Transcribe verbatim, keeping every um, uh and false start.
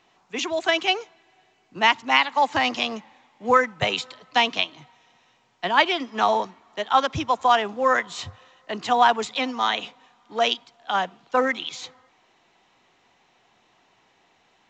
Visual thinking, mathematical thinking, word-based thinking. And I didn't know that other people thought in words until I was in my late uh, thirties.